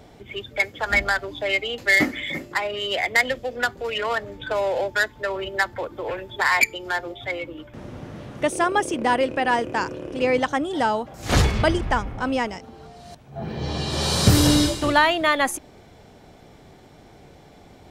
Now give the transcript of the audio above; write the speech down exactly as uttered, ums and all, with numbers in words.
system sa may Marusay River ay nalubog na po yun. So overflowing na po doon sa ating Marusay River. Kasama si Daryl Peralta, Claire Lacanilaw, Balitang Amyanan. Tulay na nasi